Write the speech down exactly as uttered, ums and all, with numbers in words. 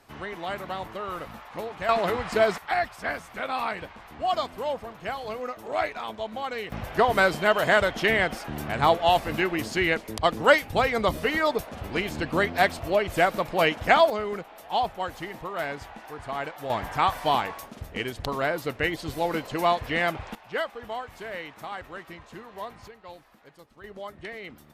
Green light around third. Cole Calhoun says access denied. What a throw from Calhoun, right on the money. Gomez never had a chance, and how often do we see it? A great play in the field leads to great exploits at the plate. Calhoun off Martin Perez. We're tied at one. Top five. It is Perez, a bases loaded, two-out jam. Jeffrey Marte, tie-breaking two-run single. It's a three one game.